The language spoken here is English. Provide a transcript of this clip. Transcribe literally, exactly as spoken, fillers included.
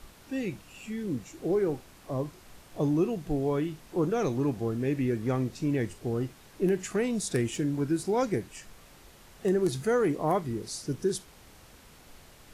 big, huge oil of a little boy, or not a little boy, maybe a young teenage boy, in a train station with his luggage. And it was very obvious that this